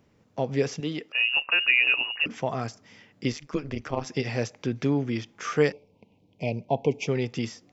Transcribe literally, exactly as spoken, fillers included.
Obviously, for us is good because it has to do with trade and opportunities.